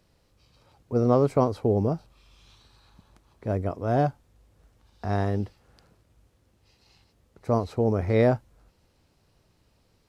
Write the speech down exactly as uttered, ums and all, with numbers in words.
with another transformer going up there, and transformer here